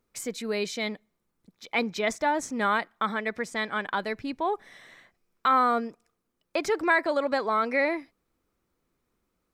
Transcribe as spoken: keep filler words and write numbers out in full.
situation and just us, not one hundred percent on other people. Um, it took Mark a little bit longer